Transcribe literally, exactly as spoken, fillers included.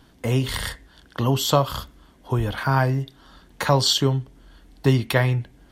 eich, glywsoch, hwyrhau, calsiwm, deugain,